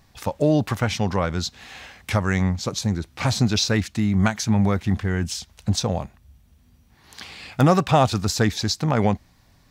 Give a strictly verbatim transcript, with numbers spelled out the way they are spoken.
for all professional drivers, covering such things as passenger safety, maximum working periods, and so on. Another part of the SAFE system I want